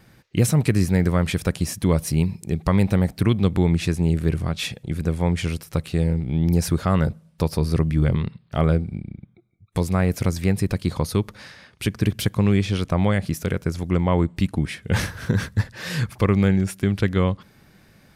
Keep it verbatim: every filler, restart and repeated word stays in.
Ja sam kiedyś znajdowałem się w takiej sytuacji. Pamiętam, jak trudno było mi się z niej wyrwać i wydawało mi się, że to takie niesłychane to, co zrobiłem, ale poznaję coraz więcej takich osób, przy których przekonuję się, że ta moja historia to jest w ogóle mały pikuś w porównaniu z tym, czego